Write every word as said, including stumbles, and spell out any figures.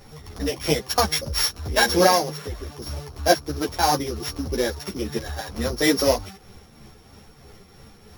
and they can't touch us. That's what I was thinking. That's the mentality of the stupid-ass teenager that I had, you know what I'm saying? So,